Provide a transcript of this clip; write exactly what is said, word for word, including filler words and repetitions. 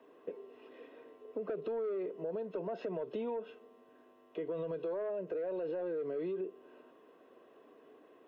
Nunca tuve momentos más emotivos que cuando me tocaba entregar la llave de Mevir